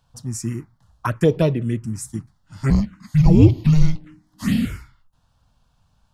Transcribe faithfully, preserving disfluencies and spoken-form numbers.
me say Arteta they make mistake. You won't play